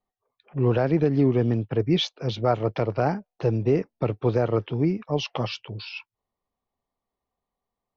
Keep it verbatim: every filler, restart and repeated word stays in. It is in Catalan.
L'horari de lliurament previst es va retardar també per poder reduir els costos.